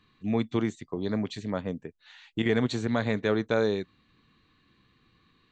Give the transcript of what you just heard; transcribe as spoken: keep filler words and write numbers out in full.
muy turístico, viene muchísima gente. Y viene muchísima gente ahorita de